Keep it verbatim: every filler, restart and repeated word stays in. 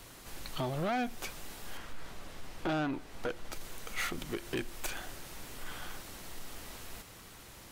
Alright, and that should be it.